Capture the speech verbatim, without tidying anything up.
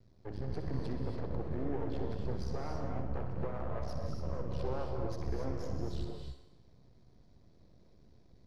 A gente acredita que a poder, a gente pensar em impactar as, os jovens, as crianças, os